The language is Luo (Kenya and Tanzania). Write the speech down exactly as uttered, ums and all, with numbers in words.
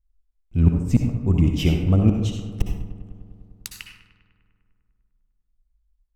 Lupsi Odiochieng' mang'ich.